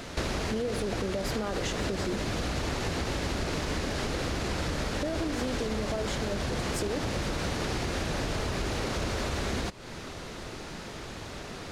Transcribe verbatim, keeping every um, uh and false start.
Wir suchen das Magische für Sie. Hören Sie den Geräuschen richtig zu?